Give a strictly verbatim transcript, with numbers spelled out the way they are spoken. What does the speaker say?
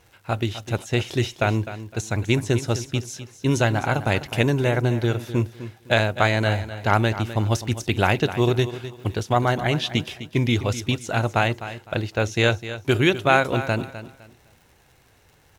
habe ich tatsächlich dann das Sankt Vinzenz Hospiz in seiner Arbeit kennenlernen dürfen, äh, bei einer Dame, die vom Hospiz begleitet wurde. Und das war mein Einstieg in die Hospizarbeit, weil ich da sehr berührt war und dann